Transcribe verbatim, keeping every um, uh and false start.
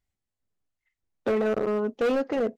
Pero te digo que